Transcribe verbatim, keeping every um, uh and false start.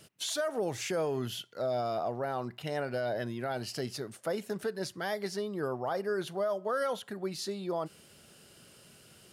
several shows uh, around Canada and the United States. Faith and Fitness Magazine, you're a writer as well. Where else could we see you on?